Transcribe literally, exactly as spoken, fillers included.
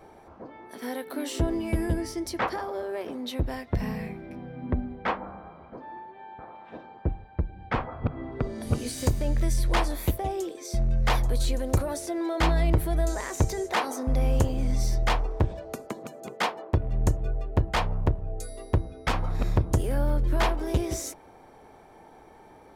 I've had a crush on you since your Power Ranger backpack. I used to think this was a phase, but you've been crossing my mind for the last ten thousand days. You're probably